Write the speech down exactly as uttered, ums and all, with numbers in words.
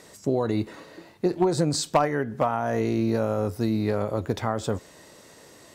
forty. It was inspired by uh, the uh, guitars of